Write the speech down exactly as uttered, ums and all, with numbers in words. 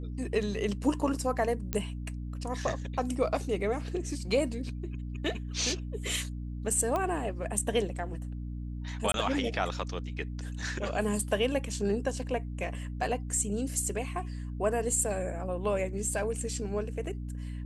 ال- البول كله اتفرج عليها بالضحك، كنت عارفه أقف. حد يجي يوقفني يا جماعه مش قادر. بس هو انا هستغلك عامه، وانا بحييك على هستغلك. الخطوه دي جدا. انا هستغلك عشان انت شكلك بقالك سنين في السباحه، وانا لسه على الله يعني لسه اول سيشن المره اللي فاتت.